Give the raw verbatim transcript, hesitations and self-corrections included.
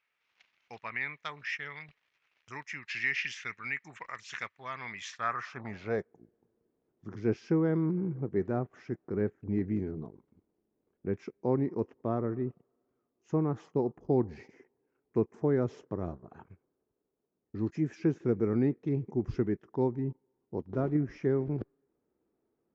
Opamiętał się, zwrócił trzydzieści srebrników arcykapłanom i starszym i rzekł: zgrzeszyłem, wydawszy krew niewinną. Lecz oni odparli: co nas to obchodzi? To twoja sprawa. Rzuciwszy srebrniki ku przybytkowi, oddalił się